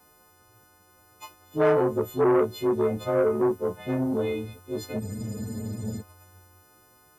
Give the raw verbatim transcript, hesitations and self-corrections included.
Flow the fluid through the entire loop of Henley is continued.